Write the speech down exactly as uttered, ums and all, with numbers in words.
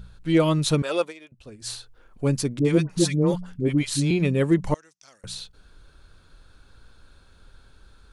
beyond some elevated place, whence a given signal may be seen in every part of Paris.